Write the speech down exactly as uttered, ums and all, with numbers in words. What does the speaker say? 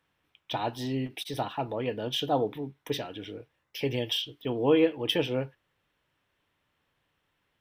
炸鸡、披萨、汉堡也能吃，但我不不想就是天天吃。就我也我确实